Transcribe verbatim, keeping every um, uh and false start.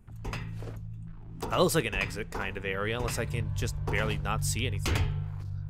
That looks like an exit kind of area, unless I can just barely not see anything.